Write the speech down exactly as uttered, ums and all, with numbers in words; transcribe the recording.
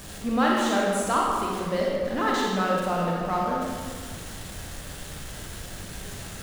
You might have shouted, "Stop, thief," a bit, and I should not have thought of it proper.